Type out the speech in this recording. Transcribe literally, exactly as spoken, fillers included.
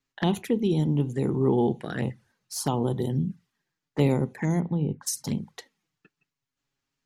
After the end of their rule by Saladin, they are apparently extinct.